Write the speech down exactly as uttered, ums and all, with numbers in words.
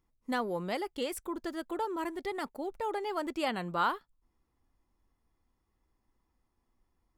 நான் உன் மேல கேஸ் குடுத்தத கூட மறந்துட்டு நான் கூப்பிட்ட உடனே வந்துட்டியா நண்பா?